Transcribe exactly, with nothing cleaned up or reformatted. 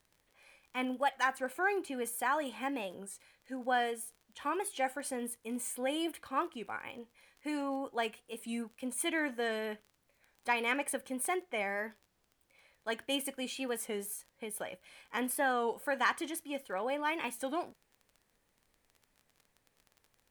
And what that's referring to is Sally Hemings, who was Thomas Jefferson's enslaved concubine, who, like, if you consider the dynamics of consent there, like, basically she was his, his slave. And so for that to just be a throwaway line, I still don't